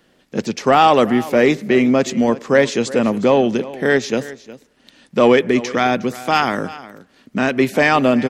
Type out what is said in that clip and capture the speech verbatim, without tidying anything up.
that the trial of your faith, being much more precious than of gold that perisheth, though it be tried with fire, might be found unto